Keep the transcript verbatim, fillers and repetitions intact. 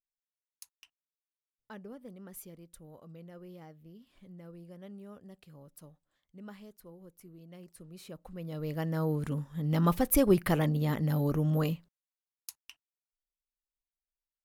Andũ othe nĩ maciarĩtwo mena wĩyathi na wĩigananio na kĩhoto. Nĩ mahetwo ũhoti wĩna itũmi cia kũmenya wega na ũũru na mabatiĩ gũikarania na ũrũmwe.